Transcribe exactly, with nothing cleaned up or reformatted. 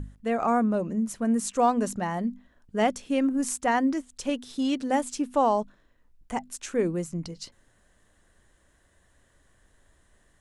There are moments when the strongest man, let him who standeth take heed lest he fall. That's true, isn't it?